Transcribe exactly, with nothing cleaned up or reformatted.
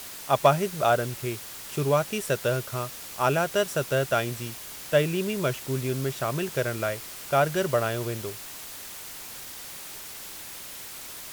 अपाहिज ॿारनि खे शुरूआती सतह खां आलातर सतह ताईं जी तइलीमी मश्ग़ूलियुनि में शामिल करण लाइ कारगर बणायो वेंदो।